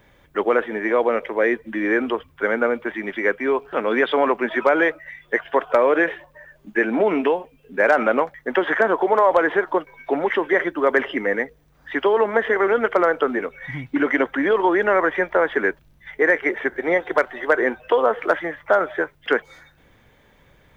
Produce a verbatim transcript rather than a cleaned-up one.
lo cual ha significado para nuestro país dividendos tremendamente significativos. Bueno, hoy día somos los principales exportadores del mundo de arándano. Entonces, claro, ¿cómo no va a aparecer con, con muchos viajes Tucapel Jiménez? Si todos los meses hay reunión del Parlamento Andino. Y lo que nos pidió el gobierno de la presidenta Bachelet era que se tenían que participar en todas las instancias.